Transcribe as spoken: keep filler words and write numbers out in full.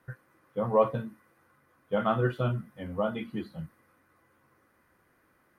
John Rotten, John Anderson, and Randy Houston.